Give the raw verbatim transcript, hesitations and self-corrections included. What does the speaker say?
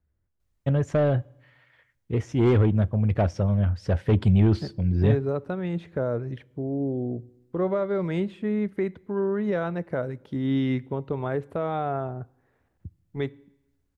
tendo essa, esse erro aí na comunicação, né? Essa fake news, vamos dizer. Exatamente, cara. E, tipo, provavelmente feito por I A, né, cara? Que quanto mais tá. como é-